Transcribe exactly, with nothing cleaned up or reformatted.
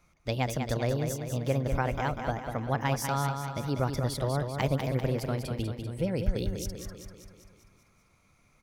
They had some delays in getting the product out, but from what I saw that he brought to the store, I think everybody is going to be very pleased.